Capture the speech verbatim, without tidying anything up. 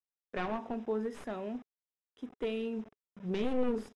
para uma composição que tem menos